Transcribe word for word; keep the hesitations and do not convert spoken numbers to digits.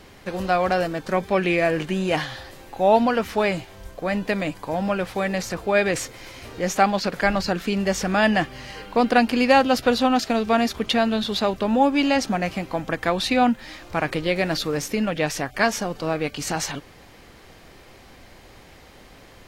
Segunda hora de Metrópoli al día. ¿Cómo le fue? Cuénteme, ¿cómo le fue en este jueves? Ya estamos cercanos al fin de semana. Con tranquilidad, las personas que nos van escuchando en sus automóviles, manejen con precaución para que lleguen a su destino, ya sea a casa o todavía quizás al